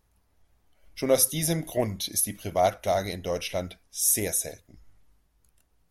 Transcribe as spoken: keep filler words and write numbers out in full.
Schon aus diesem Grund ist die Privatklage in Deutschland sehr selten.